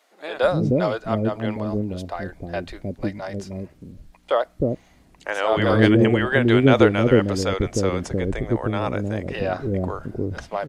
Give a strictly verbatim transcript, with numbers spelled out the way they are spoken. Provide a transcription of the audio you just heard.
It does. It no, it, I'm, I'm doing well. I'm just tired. Had two late nights. And it's all right. I know we were gonna, and we were gonna do another another episode, and so it's a good thing that we're not. I think. Yeah, I think we're. This might